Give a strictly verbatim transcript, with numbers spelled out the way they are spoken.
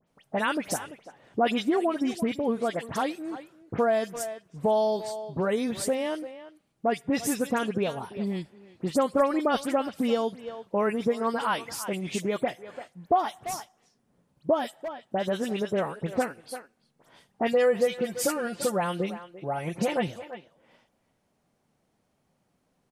And I'm excited. Like, if you're one of these people who's like a Titan, Preds, Vols, Braves fan, like, this is the time to be alive. Mm-hmm. Just don't throw any mustard on the field or anything on the ice, and you should be okay. But, but, that doesn't mean that there aren't concerns. And there is a concern surrounding Ryan Tannehill.